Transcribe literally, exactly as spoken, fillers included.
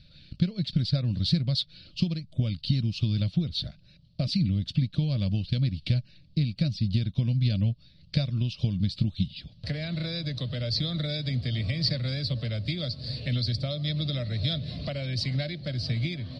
pero expresaron reservas sobre cualquier uso de la fuerza. Así lo explicó a La Voz de América el canciller colombiano Carlos Holmes Trujillo. Crean redes de cooperación, redes de inteligencia, redes operativas en los Estados miembros de la región para designar y perseguir